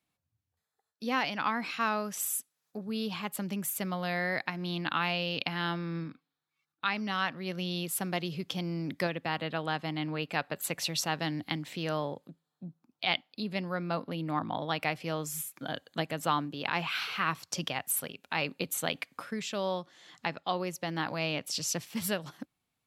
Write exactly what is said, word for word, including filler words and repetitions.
Yeah, in our house, we had something similar. I mean, I am, I'm not really somebody who can go to bed at eleven and wake up at six or seven and feel at even remotely normal. Like I feel like a zombie. I have to get sleep. I, it's like crucial. I've always been that way. It's just a physical,